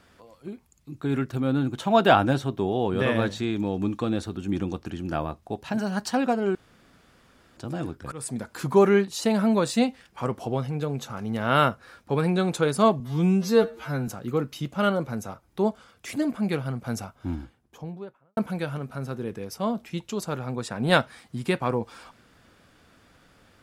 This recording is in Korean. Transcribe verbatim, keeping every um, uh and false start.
그 이를테면은 그 청와대 안에서도 여러 네. 가지 뭐 문건에서도 좀 이런 것들이 좀 나왔고 판사 사찰관을 잖아요, 그때. 그렇습니다. 그거를 시행한 것이 바로 법원 행정처 아니냐. 법원 행정처에서 문제 판사, 이거를 비판하는 판사, 또 튀는 판결을 하는 판사, 음. 정부에 반하는 판결을 하는 판사들에 대해서 뒷조사를 한 것이 아니냐. 이게 바로